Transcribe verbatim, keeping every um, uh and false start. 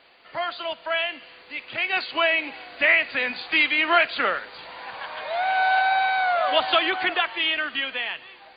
Personal friend, the king of swing, dancing Stevie Richards. Well, so you conduct the interview then.